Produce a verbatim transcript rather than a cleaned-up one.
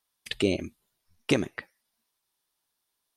game, Gimmick!